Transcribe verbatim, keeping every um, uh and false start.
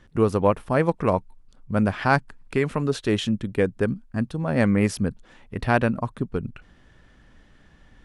It was about five o'clock when the hack came from the station to get them, and to my amazement, it had an occupant.